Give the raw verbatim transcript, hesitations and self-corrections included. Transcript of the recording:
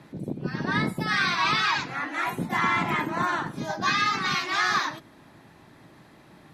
నమస్కారం నమస్కారము శుభ